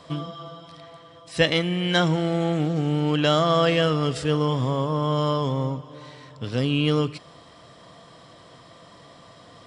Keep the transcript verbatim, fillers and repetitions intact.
فإنه لا يغفرها غيرك.